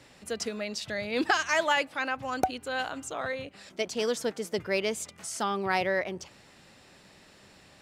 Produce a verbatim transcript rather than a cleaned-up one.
It's a too mainstream. I like pineapple on pizza, I'm sorry. That Taylor Swift is the greatest songwriter and